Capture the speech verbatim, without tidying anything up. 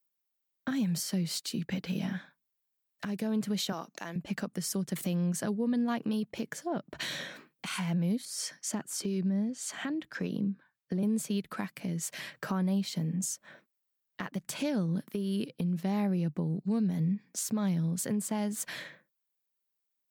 I am so stupid here. I go into a shop and pick up the sort of things a woman like me picks up. Hair mousse, satsumas, hand cream, linseed crackers, carnations. At the till, the invariable woman smiles and says,